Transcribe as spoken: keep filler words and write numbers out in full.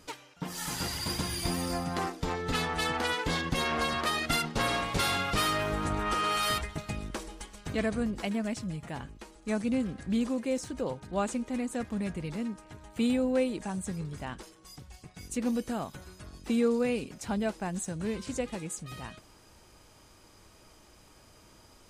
여러분 안녕하십니까? 여기는 미국의 수도 워싱턴에서 보내드리는 브이오에이 방송입니다. 지금부터 브이오에이 저녁 방송을 시작하겠습니다.